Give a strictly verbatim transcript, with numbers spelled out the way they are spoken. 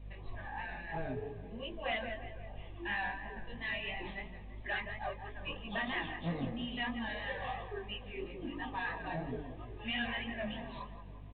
Ah, doing well, ah, sa katunayan nag-branch out kami, iba na. Mm. Hindi lang ah, kami yung naka, Mm. meron na rin kami